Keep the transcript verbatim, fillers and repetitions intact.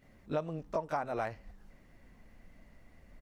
แล้วมึงต้องการอะไร